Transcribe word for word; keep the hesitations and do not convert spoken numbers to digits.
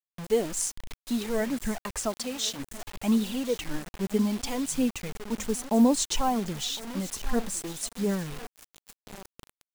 This he heard of her exaltation, and he hated her with an intense hatred which was almost childish in its purposeless fury.